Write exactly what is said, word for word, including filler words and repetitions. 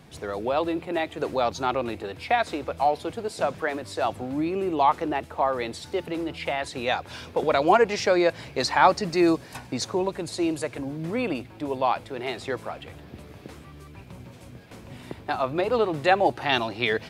They're a weld-in connector that welds not only to the chassis but also to the subframe itself, really locking that car in, stiffening the chassis up. But what I wanted to show you is how to do these cool looking seams that can really do a lot to enhance your project. Now, I've made a little demo panel here.